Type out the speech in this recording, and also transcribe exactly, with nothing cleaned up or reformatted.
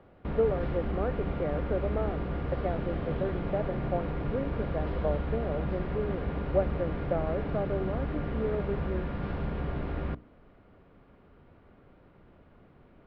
the largest market share for the month, accounting for thirty-seven point three percent of all sales in June. Western Star saw the largest year-over-year